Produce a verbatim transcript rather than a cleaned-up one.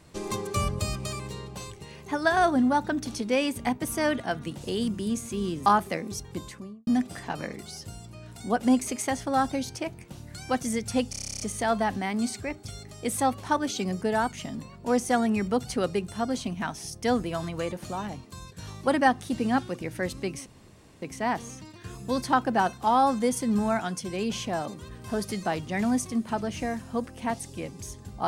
Hello and welcome to today's episode of the A B Cs, Authors Between the Covers. What makes successful authors tick? What does it take to sell that manuscript? Is self-publishing a good option? Or is selling your book to a big publishing house still the only way to fly? What about keeping up with your first big success? We'll talk about all this and more on today's show, hosted by journalist and publisher Hope Katz Gibbs,